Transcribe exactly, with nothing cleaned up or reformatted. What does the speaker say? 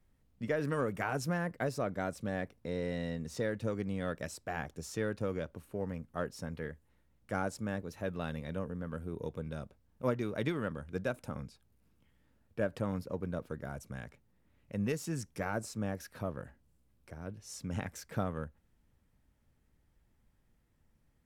You guys remember Godsmack? I saw Godsmack in Saratoga, New York at SPAC, the Saratoga Performing Arts Center. Godsmack was headlining. I don't remember who opened up. Oh, I do. I do remember. The Deftones. Deftones opened up for Godsmack. And this is Godsmack's cover. Godsmack's cover.